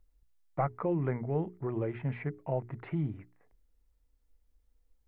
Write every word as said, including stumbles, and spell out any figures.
Buccolingual relationship of the teeth.